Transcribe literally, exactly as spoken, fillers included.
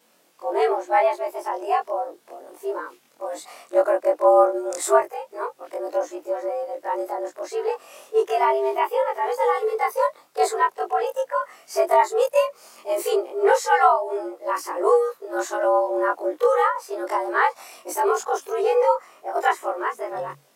comemos varias veces al día por, por encima, pues yo creo que por suerte, ¿no? Porque en otros sitios de, del planeta no es posible, y que la alimentación, a través de la alimentación, que es un acto político, se transmite, en fin, no solo un, la salud, no solo una cultura, sino que además estamos construyendo otras formas de relación.